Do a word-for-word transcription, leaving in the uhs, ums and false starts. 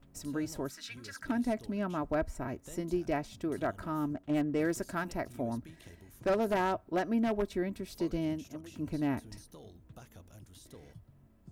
some resources, you can just contact me on my website, cindy dash stewart dot com, and there's a contact form. Fill it out. Let me know what you're interested in, and we can connect.